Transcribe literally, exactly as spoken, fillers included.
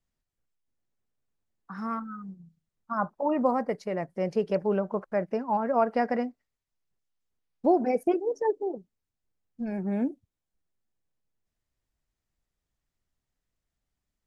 हाँ हाँ, फूल बहुत अच्छे लगते हैं, ठीक है फूलों को करते हैं, और और क्या करें? वो वैसे ही नहीं चलते? हम्म हम्म।